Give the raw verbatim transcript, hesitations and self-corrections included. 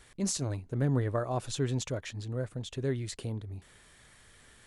Instantly, the memory of our officer's instructions in reference to their use came to me.